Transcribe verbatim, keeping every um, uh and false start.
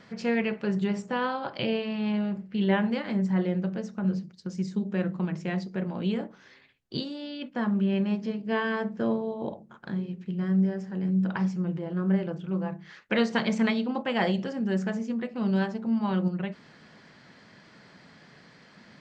Chévere, pues yo he estado en Finlandia, en Salento, pues cuando se puso así súper comercial, súper movido. Y también he llegado a Finlandia, Salento, ay, se me olvida el nombre del otro lugar, pero está- están allí como pegaditos, entonces casi siempre que uno hace como algún